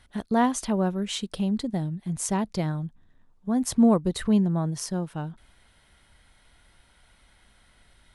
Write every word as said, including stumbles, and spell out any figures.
At last, however, she came to them and sat down once more between them on the sofa.